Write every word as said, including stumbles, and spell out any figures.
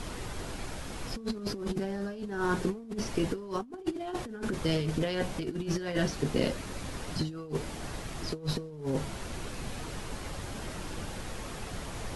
そうそうそう、平屋がいいなと思うんですけど、あんまり平屋ってなくて、平屋って売りづらいらしくて、事情、そうそう。